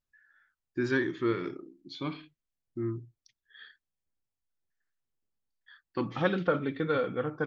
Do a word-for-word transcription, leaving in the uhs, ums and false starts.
زي ف... صح؟ مم. طب هل أنت قبل كده جربت